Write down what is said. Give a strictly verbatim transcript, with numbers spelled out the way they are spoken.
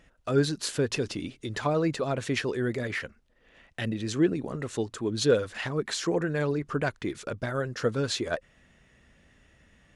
owes its fertility entirely to artificial irrigation, and it is really wonderful to observe how extraordinarily productive a barren traversia